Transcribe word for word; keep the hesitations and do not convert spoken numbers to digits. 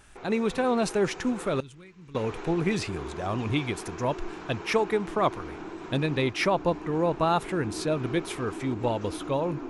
And he was telling us there's two fellas waiting below to pull his heels down when he gets the drop and choke him properly. And then they chop up the rope after and sell the bits for a few bauble skull.